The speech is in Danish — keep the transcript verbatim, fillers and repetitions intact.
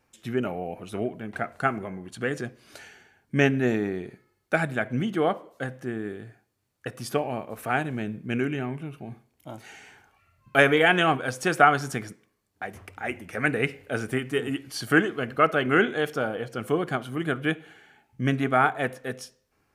De vinder over Holstebro, den kamp, kamp kommer vi tilbage til. Men øh, der har de lagt en video op, at, øh, at de står og fejrer det med en, med en øl i omklædningsrummet. Ja. Og jeg vil gerne nævne, altså til at starte med, så tænker jeg sådan, ej, ej, det kan man da ikke. Altså det, det, selvfølgelig, man kan godt drikke øl efter, efter en fodboldkamp, selvfølgelig kan du det. Men det er bare, at, at